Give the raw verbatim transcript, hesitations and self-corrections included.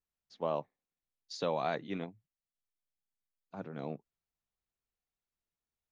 as well. So I, you know, I don't know.